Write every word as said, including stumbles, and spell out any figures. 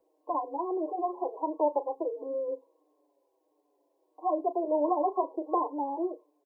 ก่อนหน้านี้ที่น้ำฝนทำตัวปกติดีใครจะไปรู้หรอว่าเขาคิดแบบนั้น